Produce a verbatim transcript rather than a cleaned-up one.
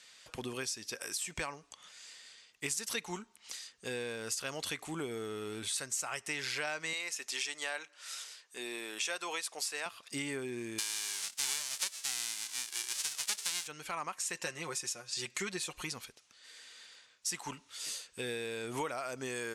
Pour de vrai, c'était super long. Et c'était très cool. Euh, c'était vraiment très cool. Euh, ça ne s'arrêtait jamais. C'était génial. Euh, j'ai adoré ce concert. Et euh, je viens de me faire la remarque cette année. Ouais, c'est ça. J'ai que des surprises en fait. C'est cool. Euh, voilà. Mais